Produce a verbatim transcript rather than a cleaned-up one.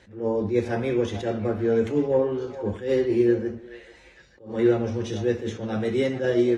Los diez amigos echar un partido de fútbol, coger, ir, como íbamos muchas veces con la merienda, ir